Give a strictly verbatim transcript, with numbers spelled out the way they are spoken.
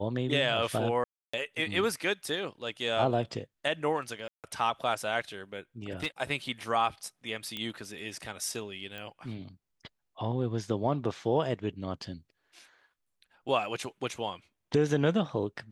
four maybe. Yeah, four. It, mm-hmm. it was good too. Like yeah, I liked it. Ed Norton's like a, a top class actor, but yeah. I, th- I think he dropped the M C U because it is kind of silly, you know. Mm. Oh, it was the one before Edward Norton. What? Which which one? There's another Hulk